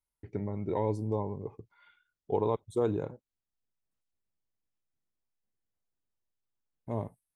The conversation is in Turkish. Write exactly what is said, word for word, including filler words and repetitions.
Ben de ağzımda ama. Oralar güzel ya. Ha.